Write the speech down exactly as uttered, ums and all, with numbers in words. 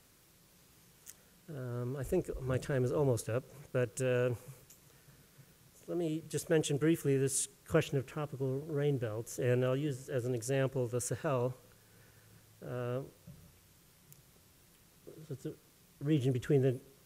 Um, I think my time is almost up, but uh, let me just mention briefly this question of tropical rain belts, and I'll use as an example the Sahel. Uh, it's a region between the